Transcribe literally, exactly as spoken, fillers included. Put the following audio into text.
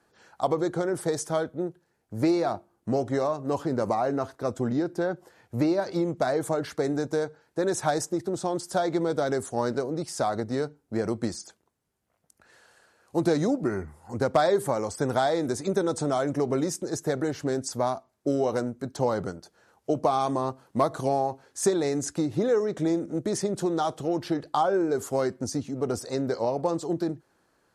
Aber wir können festhalten, wer Mogyor noch in der Wahlnacht gratulierte, wer ihm Beifall spendete, denn es heißt nicht umsonst, zeige mir deine Freunde und ich sage dir, wer du bist. Und der Jubel und der Beifall aus den Reihen des internationalen Globalisten-Establishments war ohrenbetäubend. Obama, Macron, Zelensky, Hillary Clinton bis hin zu Nat Rothschild, alle freuten sich über das Ende Orbáns und den